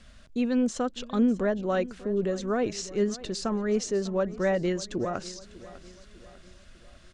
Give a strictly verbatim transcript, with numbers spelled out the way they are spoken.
Even such unbread-like food as rice is to some races what bread is to us.